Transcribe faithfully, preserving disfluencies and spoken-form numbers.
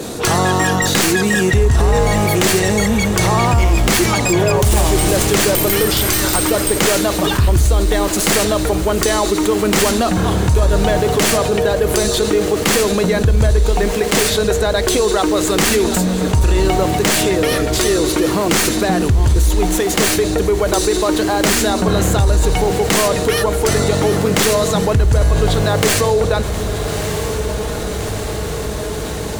Revolution. I got the gun up uh, from sundown to sun up. From one down we're going one up. uh, Got a medical problem that eventually will kill me, and the medical implication is that I kill rappers on views. Thrill of the kill, the chills, the hunts, the battle, the sweet taste of victory when I rip out your Adam's apple and silence your vocal cord. Put one foot in your open jaws. I'm on the revolutionary road and